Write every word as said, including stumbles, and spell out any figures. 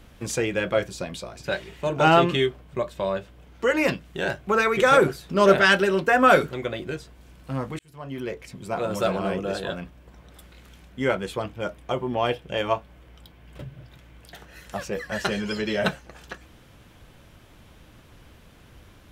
can see they're both the same size. Exactly. Fold by um, T Q, Flux five. Brilliant. Yeah. Well, there we Good go. Sense. Not yeah. a bad little demo. I'm going to eat this. Oh, which was the one you licked? It was that well, one. That one. I ate this there, one yeah. then. You have this one. Look, open wide. There you are. That's it. That's the end of the video.